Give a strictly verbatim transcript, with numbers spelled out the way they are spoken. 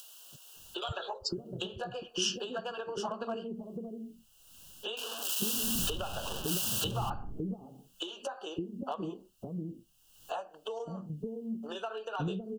এবার দেখো এইটাকে এইটাকে আমি এরকম সরাতে পারি, এই এইবার দেখো এইবার এইটাকে আমি একদম মেজারমেন্টের আগে